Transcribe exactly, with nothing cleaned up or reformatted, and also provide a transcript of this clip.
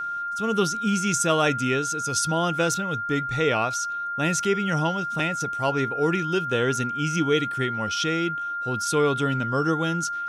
It's one of those easy sell ideas. It's a small investment with big payoffs. Landscaping your home with plants that probably have already lived there is an easy way to create more shade, hold soil during the murder winds,